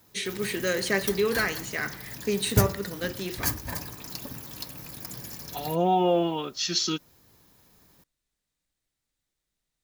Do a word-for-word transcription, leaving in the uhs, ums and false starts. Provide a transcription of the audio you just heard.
时不时的下去溜达一下，可以去到不同的地方。哦，其实